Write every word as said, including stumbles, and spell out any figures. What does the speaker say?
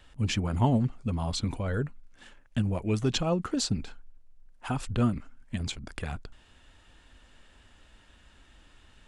When she went home, the mouse inquired, "And what was the child christened?" "Half done," answered the cat.